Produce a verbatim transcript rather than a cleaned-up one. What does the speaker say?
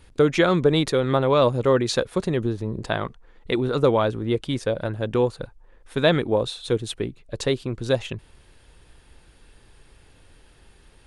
Though Joan, Benito and Manuel had already set foot in a Brazilian town, it was otherwise with Yaquita and her daughter. For them it was, so to speak, a taking possession.